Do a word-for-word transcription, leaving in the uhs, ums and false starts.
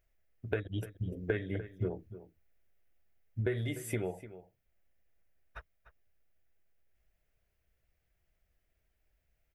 Bellissimo, bellissimo, bellissimo.